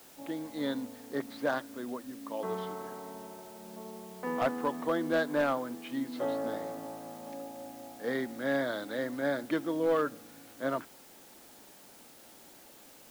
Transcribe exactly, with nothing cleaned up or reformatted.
walking in exactly what you've called us to do. I proclaim that now in Jesus' name. Amen. Amen. Give the Lord an applause.